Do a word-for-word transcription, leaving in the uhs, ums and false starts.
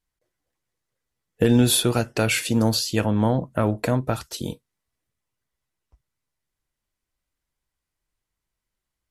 Elle ne se rattache financièrement à aucun parti.